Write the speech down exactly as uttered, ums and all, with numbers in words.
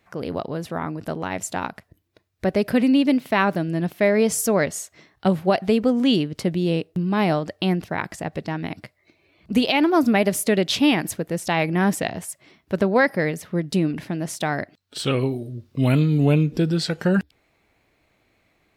what was wrong with the livestock. But they couldn't even fathom the nefarious source of what they believed to be a mild anthrax epidemic. The animals might have stood a chance with this diagnosis, but the workers were doomed from the start. So when when did this occur?